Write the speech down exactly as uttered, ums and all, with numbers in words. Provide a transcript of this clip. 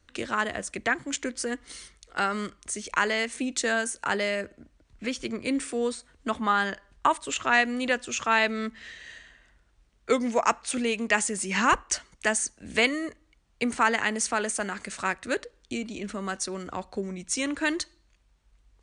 gerade als Gedankenstütze, ähm, sich alle Features, alle wichtigen Infos nochmal aufzuschreiben, niederzuschreiben, irgendwo abzulegen, dass ihr sie habt, dass, wenn im Falle eines Falles danach gefragt wird, ihr die Informationen auch kommunizieren könnt.